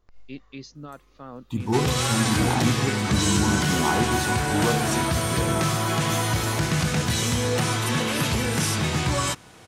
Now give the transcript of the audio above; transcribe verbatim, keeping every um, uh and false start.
It is not found Die in Bundesregierung eingesetzt in den Monaten Mai bis Oktober des